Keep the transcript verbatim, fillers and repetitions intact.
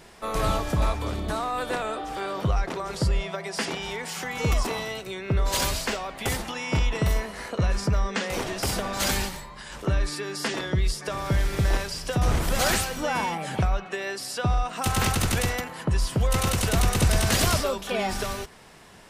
Black long sleeve, I can see you're freezing. You know I'll stop your bleeding. Let's not make this hard. Let's just hit restart. Messed up badly. How this all happen? This world's a mess. So please don't